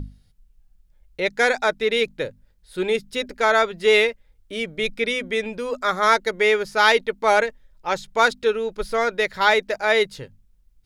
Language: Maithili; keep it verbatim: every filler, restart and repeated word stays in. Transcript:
एकर अतिरिक्त, सुनिश्चित करब जे ई बिक्री बिन्दु अहाँक वेबसाइटपर स्पष्ट रूपसँ देखाइत अछि।